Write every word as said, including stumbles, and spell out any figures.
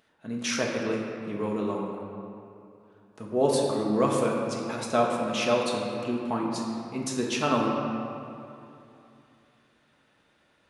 and intrepidly he rode along. The water grew rougher as he passed out from the shelter of Blue Point into the channel.